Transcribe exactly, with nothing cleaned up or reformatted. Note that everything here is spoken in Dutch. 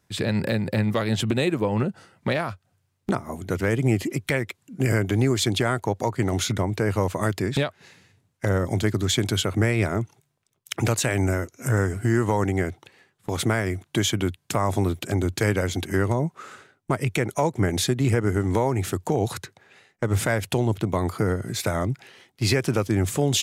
En, en, en waarin ze beneden wonen. Maar ja... Nou, dat weet ik niet. Ik kijk, de, de nieuwe Sint-Jacob, ook in Amsterdam, tegenover Artis... Ja. Uh, ontwikkeld door Sintes Achmea. Dat zijn uh, uh, huurwoningen, volgens mij, tussen de twaalfhonderd en de tweeduizend euro. Maar ik ken ook mensen die hebben hun woning verkocht... hebben vijf ton op de bank uh, staan... die zetten dat in een fondsje